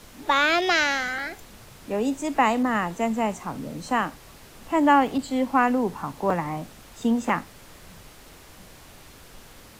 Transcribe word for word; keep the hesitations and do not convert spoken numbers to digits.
白马。有一只白马站在草原上，看到一只花鹿跑过来，心想：